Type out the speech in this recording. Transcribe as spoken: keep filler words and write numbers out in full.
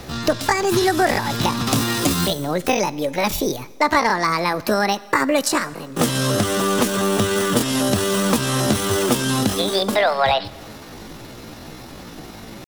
Toppare di Logorroica, ben oltre la biografia. La parola all'autore Pablo Echauren. Il libro vuole